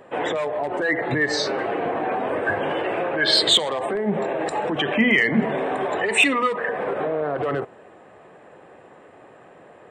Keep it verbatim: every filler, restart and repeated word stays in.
So I'll take this this sort of thing, put your key in. If you look, uh, I don't have